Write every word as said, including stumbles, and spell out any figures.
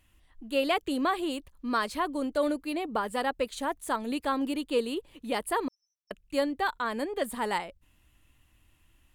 गेल्या तिमाहीत माझ्या गुंतवणुकीने बाजारापेक्षा चांगली कामगिरी केली याचा मला अत्यंत आनंद झालाय.